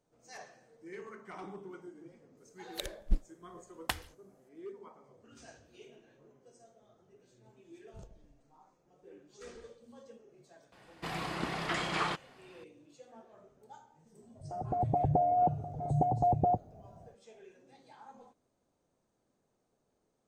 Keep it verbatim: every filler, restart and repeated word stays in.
దేవుడు ಕಾಲ್ಮುಟ್ಟು ಬಂದಿದ್ದೀನಿ press meet ಇದೆ ಸಿನಿಮಾಗೋಸ್ಕರ ಬಂದಿರೋದು ಏನು ಮಾತಾಡೋದು ಸರ್ ಏನಂದ್ರೆ ಗುರುಪ್ರಸಾದ್ ಅಂದ ತಕ್ಷಣ ನೀವು ಹೇಳೋ ಮತ್ತೆ ವಿಷಯಗಳು ತುಂಬಾ ಜನರಿಗೆ ರೀಚ್ ಆಗುತ್ತೆ ಈ ವಿಷಯ ಮಾತಾಡೋದು ಕೂಡ ಸಮಾಜಕ್ಕೆ ಅರ್ಥವಾಗುವ ವಿಷಯಗಳಿರುತ್ತೆ ಯಾರ